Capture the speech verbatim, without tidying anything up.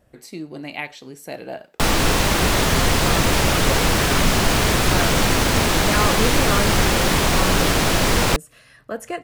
to when they actually set it up. Now, moving on to let's get